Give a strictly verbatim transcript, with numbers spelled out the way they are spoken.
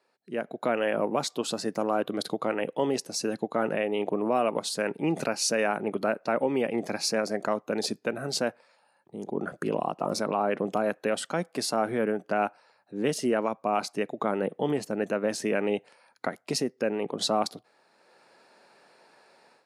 ja kukaan ei ole vastuussa siitä laitumista, kukaan ei omista sitä, kukaan ei niin kuin valvo sen intressejä niin kuin, tai, tai omia intressejä sen kautta, niin sittenhän se niin kuin pilataan se laidun. Tai että jos kaikki saa hyödyntää vesiä vapaasti ja kukaan ei omista niitä vesiä, niin kaikki sitten niin kuin saastut.